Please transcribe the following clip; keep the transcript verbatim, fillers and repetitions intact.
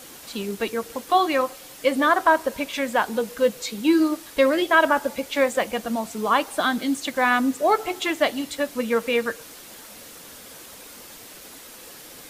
to you, but your portfolio is not about the pictures that look good to you. They're really not about the pictures that get the most likes on Instagram or pictures that you took with your favorite